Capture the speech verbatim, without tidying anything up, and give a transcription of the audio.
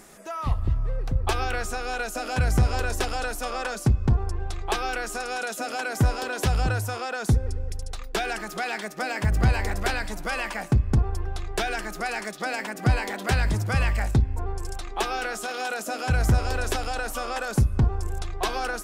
Agaras, agaras, agaras, agaras, agaras, agaras. Agaras, agaras, agaras, agaras, agaras, agaras. Belakat, belakat, belakat, belakat, belakat, belakat. Belakat, belakat, belakat, belakat, belakat, belakat. Agaras, agaras, agaras, agaras, agaras, agaras. Agaras.